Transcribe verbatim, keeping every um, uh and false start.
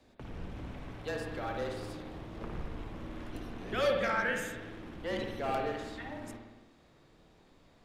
Yes, goddess. No, goddess. Yes, goddess.